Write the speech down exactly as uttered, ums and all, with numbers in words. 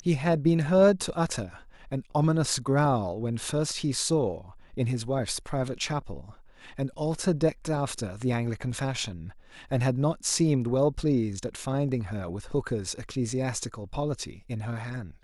He had been heard to utter an ominous growl when first he saw, in his wife's private chapel, an altar decked after the Anglican fashion, and had not seemed well pleased at finding her with Hooker's Ecclesiastical Polity in her hand.